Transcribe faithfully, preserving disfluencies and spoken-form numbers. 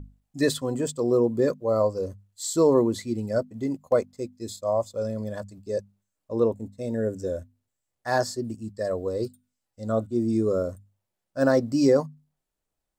this one just a little bit while the silver was heating up. It didn't quite take this off, so I think I'm going to have to get a little container of the acid to eat that away. And I'll give you a, an idea